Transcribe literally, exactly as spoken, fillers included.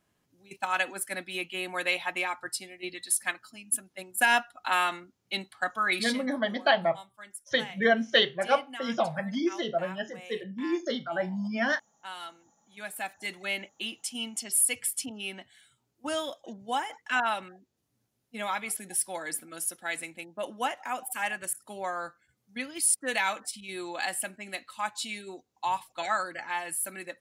we thought it was going to be a game where they had the opportunity to just kind of clean some things up um, in preparation for conference play. สิบเดือนสิบแล้วก็ปีสองพันยี่สิบอะไรเงี้ยสิบ สิบเป็นยี่สิบอะไรเงี้ย um U S F did win eighteen to sixteen. Will, what um you know, obviously the score is the most surprising thing, but what outside of the score really stood out to you as something that caught you off guard as somebody that